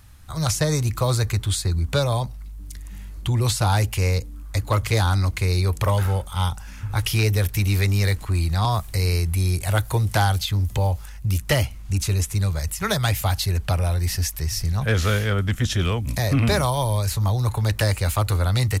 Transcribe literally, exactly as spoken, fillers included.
una serie di cose che tu segui, però tu lo sai che è qualche anno che io provo a, a chiederti di venire qui, no? E di raccontarci un po' di te, di Celestino Vezzi. Non è mai facile parlare di se stessi, no? È, è difficile. Eh, mm-hmm. Però insomma uno come te che ha fatto veramente